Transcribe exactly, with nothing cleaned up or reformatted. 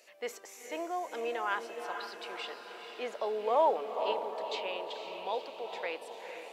This single amino acid substitution is alone able to change multiple traits